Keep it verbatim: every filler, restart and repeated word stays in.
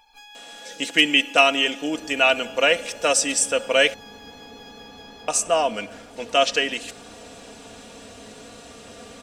Ich bin mit Daniel Gut in einem Projekt, das ist der Projekt Maßnahmen, und da stelle ich